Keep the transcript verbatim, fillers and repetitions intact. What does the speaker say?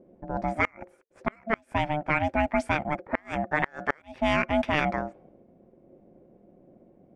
Besides, start by saving thirty-three percent with Prime on all body care and candles.